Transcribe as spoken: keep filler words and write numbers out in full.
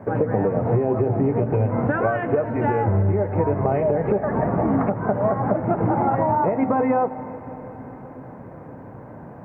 Particularly. Yeah, Jesse, you got that. Well, Jesse did. You got a kid in mind, aren't you? Anybody else?